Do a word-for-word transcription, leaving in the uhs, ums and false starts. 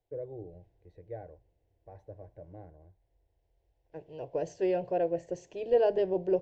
Il ragù, che sia chiaro, pasta fatta a mano, eh. Eh, No, questo io ancora questa skill la devo bloccare.